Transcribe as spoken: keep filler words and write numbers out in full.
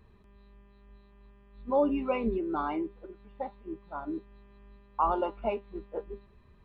Small uranium mines and processing plants are located at this